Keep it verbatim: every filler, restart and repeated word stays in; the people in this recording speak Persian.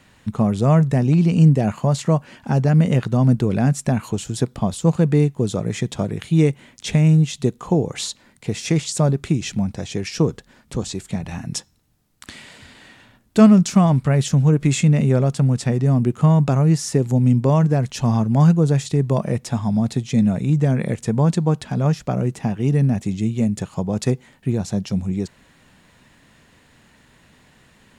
کارزار دلیل این درخواست را عدم اقدام دولت در خصوص پاسخ به گزارش تاریخی Change the Course که شش سال پیش منتشر شد توصیف کردند. دونالد ترامپ رئیس جمهور پیشین ایالات متحده آمریکا برای سومین بار در چهار ماه گذشته با اتهامات جنایی در ارتباط با تلاش برای تغییر نتیجه انتخابات ریاست جمهوری